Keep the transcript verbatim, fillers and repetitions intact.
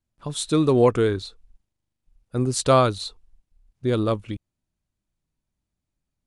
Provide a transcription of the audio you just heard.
How still the water is. And the stars, they are lovely.